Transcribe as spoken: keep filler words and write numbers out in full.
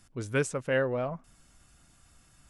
Was this a farewell?